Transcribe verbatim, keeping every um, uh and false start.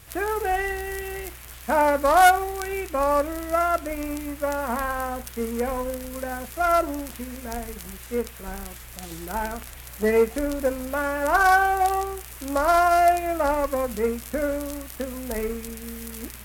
to me. Have always border I be behind the old sun to like ship last and now. Day to the night out, my love will be true to me.